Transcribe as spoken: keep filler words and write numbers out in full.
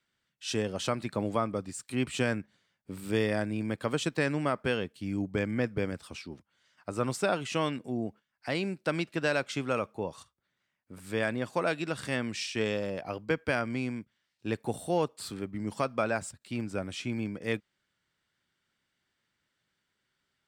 שרשמתי כמובן בדיסקריפשן, ואני מקווה שתהנו מהפרק, כי הוא באמת באמת חשוב. אז הנושא הראשון הוא, האם תמיד כדאי להקשיב ללקוח? ואני יכול להגיד לכם שהרבה פעמים לקוחות, ובמיוחד בעלי עסקים, זה אנשים עם אגו,